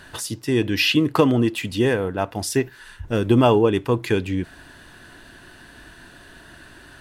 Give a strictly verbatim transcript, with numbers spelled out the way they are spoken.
l'université de Chine, comme on étudiait euh, la pensée euh, de Mao à l'époque euh, du